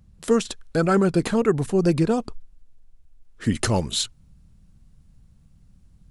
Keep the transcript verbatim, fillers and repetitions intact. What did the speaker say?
First, and I'm at the counter before they get up. He comes.